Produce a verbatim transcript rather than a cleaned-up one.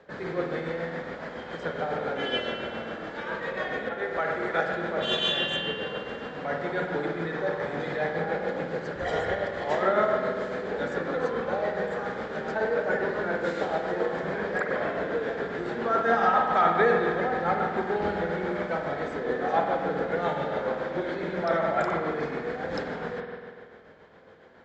बहुत नहीं है सरकार लागू कर पार्टी राष्ट्रीय पार्टी पार्टी का कोई भी नेता कहीं भी जाकर नहीं कर सकता है और दर्शन कर सकता है। अच्छा है पार्टी का कार्यकर्ता आते हैं। दूसरी बात है आप कांग्रेस देखो ना जहाँ तक को जमीन का मारे से आप झगड़ा हो, दूसरी की मारा मारी हो रही है।